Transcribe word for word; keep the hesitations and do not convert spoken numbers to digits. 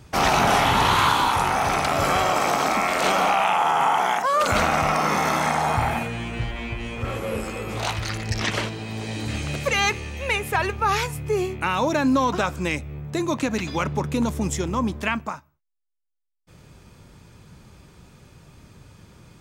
¡Fred, me salvaste! Ahora no, Daphne. Tengo que averiguar por qué no funcionó mi trampa.